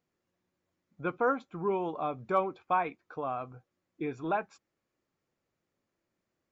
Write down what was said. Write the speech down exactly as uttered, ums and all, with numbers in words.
The first rule of Don't Fight Club is Let's